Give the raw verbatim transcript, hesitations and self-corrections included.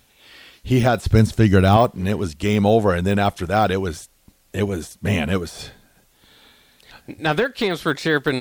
he had spins figured out, and it was game over. And then after that, it was, it was, man, it was. Now their cams were chirping